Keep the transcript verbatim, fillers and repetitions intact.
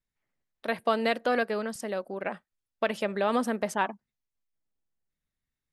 Responder todo lo que a uno se le ocurra. Por ejemplo, vamos a empezar.